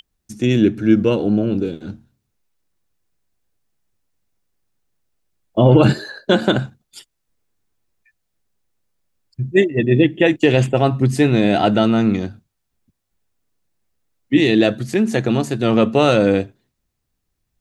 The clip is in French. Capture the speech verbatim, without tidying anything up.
C'était le plus bas au monde. Ah ouais. Tu sais, il y a déjà quelques restaurants de poutine euh, à Da Nang. Oui, la poutine, ça commence à être un repas. euh,